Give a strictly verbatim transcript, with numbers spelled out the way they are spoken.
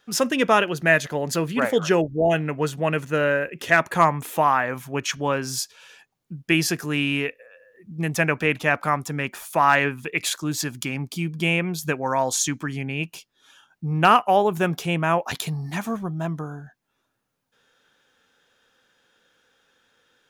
something about it was magical. And so Viewtiful right, right. Joe one was one of the Capcom five, which was basically Nintendo paid Capcom to make five exclusive GameCube games that were all super unique. Not all of them came out. I can never remember.